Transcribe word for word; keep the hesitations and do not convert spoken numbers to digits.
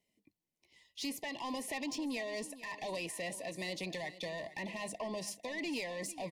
She spent almost seventeen years at Oasis as managing director and has almost thirty years of